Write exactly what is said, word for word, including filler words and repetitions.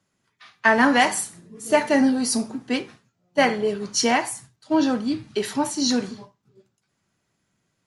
À l'inverse, certaines rues sont coupées, telles les rues Thiers, Tronjolly et Francis-Joly.